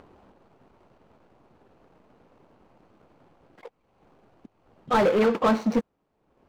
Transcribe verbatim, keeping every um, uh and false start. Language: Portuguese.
Olha, eu gosto de